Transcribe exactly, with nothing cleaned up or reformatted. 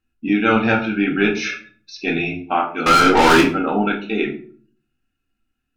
You don't have to be rich, skinny, popular, or even own a cape.